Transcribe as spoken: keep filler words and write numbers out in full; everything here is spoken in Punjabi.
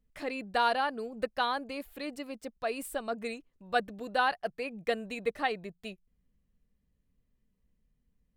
ਖ਼ਰੀਦਦਾਰਾਂ ਨੂੰ ਦੁਕਾਨ ਦੇ ਫਰਿੱਜ ਵਿੱਚ ਪਈ ਸਮੱਗਰੀ ਬਦਬੂਦਾਰ ਅਤੇ ਗੰਦੀ ਦਿਖਾਈ ਦਿੱਤੀ।